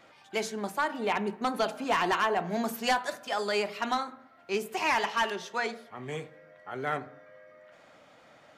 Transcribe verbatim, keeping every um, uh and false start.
ليش المصاري اللي عم يتمنظر فيها على العالم مو مصريات اختي الله يرحمها؟ يستحي على حاله شوي. عمي علام